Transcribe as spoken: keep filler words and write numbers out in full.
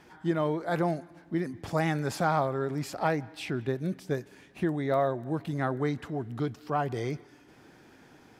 You know, I don't, we didn't plan this out, or at least I sure didn't, that here we are working our way toward Good Friday.